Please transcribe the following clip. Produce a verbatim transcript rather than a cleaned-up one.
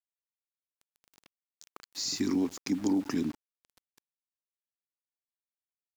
сиротский бруклин